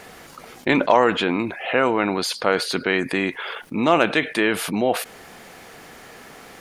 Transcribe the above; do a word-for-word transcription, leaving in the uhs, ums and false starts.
In origin, heroin was supposed to be the non-addictive, more